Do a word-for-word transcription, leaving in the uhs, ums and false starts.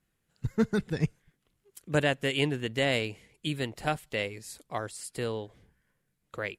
they... But at the end of the day, even tough days are still great.